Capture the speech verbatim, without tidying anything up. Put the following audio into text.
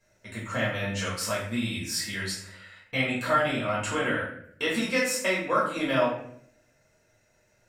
It could cram in jokes like these. Here's Annie Carney on Twitter. If he gets a work email,